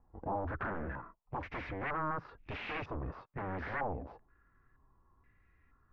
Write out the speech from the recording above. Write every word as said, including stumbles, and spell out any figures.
overcome them with this willingness, decisiveness, and resilience.